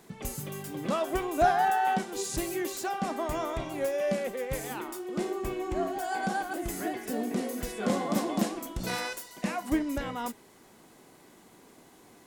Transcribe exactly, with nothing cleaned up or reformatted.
Love from there to sing your song, yeah. Ooh, love is written in stone. Every man I'm